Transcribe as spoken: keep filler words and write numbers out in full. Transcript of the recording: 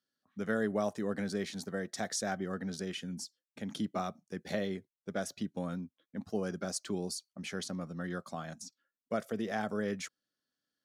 the very wealthy organizations, the very tech savvy organizations can keep up. They pay the best people and employ the best tools. I'm sure some of them are your clients. But for the average